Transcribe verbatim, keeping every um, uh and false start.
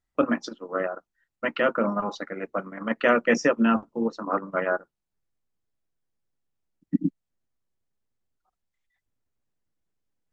पर महसूस होगा यार। मैं क्या करूंगा उस अकेलेपन में, मैं क्या कैसे अपने आप को संभालूंगा यार।